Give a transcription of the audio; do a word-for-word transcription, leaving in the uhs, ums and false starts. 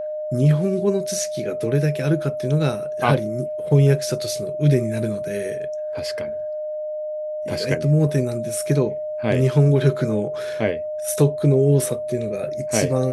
日本語の知識がどれだけあるかっていうのが、やはあ、りに翻訳者としての腕になるので、確かに。意外と確かに。盲点なんですけど、はい。日本語力のはい。ストックの多さっていうのがはい。一番